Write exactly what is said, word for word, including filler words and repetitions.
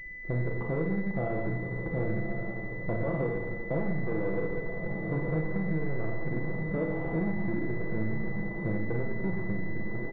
and the clothing tag and above it and below it, protecting your velocity such into and infinite distances.